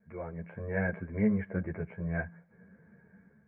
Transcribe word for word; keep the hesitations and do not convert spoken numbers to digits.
indywidualnie, czy nie, czy zmienisz to dziecko, czy nie.